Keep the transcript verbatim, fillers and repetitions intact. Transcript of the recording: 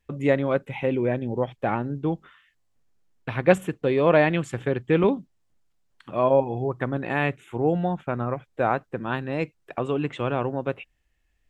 قضي يعني وقت حلو يعني، ورحت عنده، حجزت الطيارة يعني وسافرت له. اه وهو كمان قاعد في روما، فانا رحت قعدت معاه هناك. عاوز اقول لك شوارع روما بقى